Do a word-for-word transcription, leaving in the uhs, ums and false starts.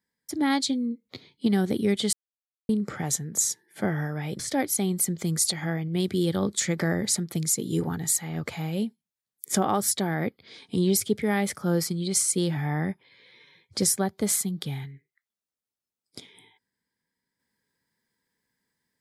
Let's imagine, you know, that you're just being presence for her, right? Start saying some things to her and maybe it'll trigger some things that you want to say, okay? So I'll start and you just keep your eyes closed and you just see her. Just let this sink in.